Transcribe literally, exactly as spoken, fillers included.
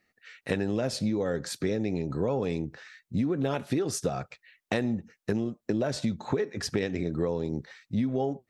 And unless you are expanding and growing, you would not feel stuck. And, and unless you quit expanding and growing, you won't